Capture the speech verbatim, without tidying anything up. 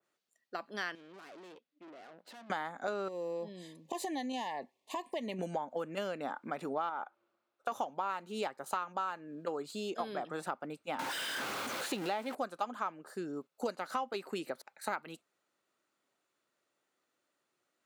รับงานหลายเลทอยู่แล้วใช่ไหมเออเพราะฉะนั้นเนี่ยถ้าเป็นในมุมมองโอนเนอร์เนี่ยหมายถึงว่าเจ้าของบ้านที่อยากจะสร้างบ้านโดยที่ออกแบบโดยสถาปนิกเนี่ยสิ่งแรกที่ควรจะต้องทำคือควรจะเข้าไปคุยกับสถาปนิก